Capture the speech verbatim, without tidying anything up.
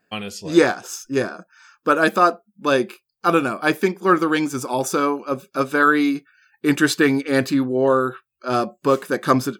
honestly. Yes, yeah. But I thought, like, I don't know. I think Lord of the Rings is also a, a very interesting anti-war uh, book that comes at,